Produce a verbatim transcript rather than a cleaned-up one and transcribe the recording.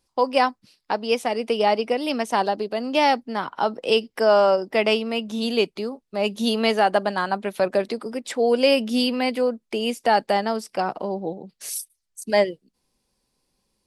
हो गया। अब ये सारी तैयारी कर ली, मसाला भी बन गया है अपना। अब एक अ, कढ़ाई में घी लेती हूँ। मैं घी में ज्यादा बनाना प्रेफर करती हूँ, क्योंकि छोले घी में जो टेस्ट आता है ना उसका, ओहो, स्मेल।